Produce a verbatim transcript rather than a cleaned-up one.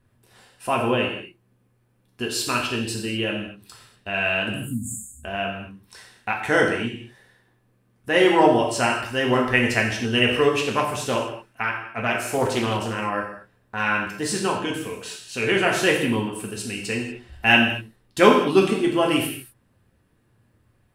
five oh eight that smashed into the um, uh, um, at Kirby, they were on WhatsApp, they weren't paying attention, and they approached a buffer stop at about forty miles an hour, and this is not good, folks. So here's our safety moment for this meeting. Um, don't look at your bloody